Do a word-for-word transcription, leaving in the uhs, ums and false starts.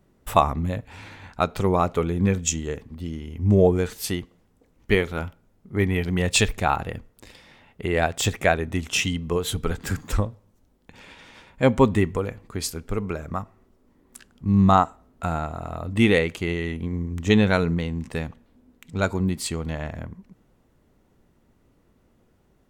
fame, ha trovato le energie di muoversi per venirmi a cercare e a cercare del cibo soprattutto. È un po' debole, questo è il problema, ma uh, direi che in, generalmente la condizione è